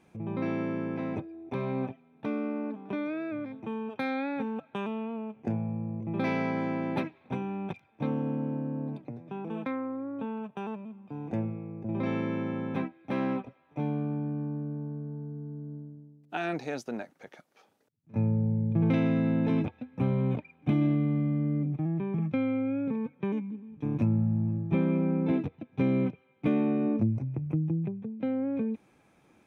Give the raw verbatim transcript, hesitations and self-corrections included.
And here's the neck pickup.